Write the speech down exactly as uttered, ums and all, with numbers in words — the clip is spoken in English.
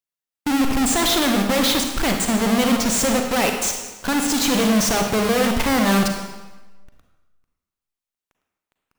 In the concession of a gracious prince has admitted to civic rights, constituted himself the lord paramount,